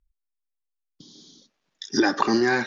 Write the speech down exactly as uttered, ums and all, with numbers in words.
La première